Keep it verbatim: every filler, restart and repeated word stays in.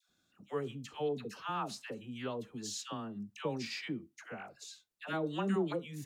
where he told the cops that he yelled to his son, "Don't shoot, Travis." And I wonder what you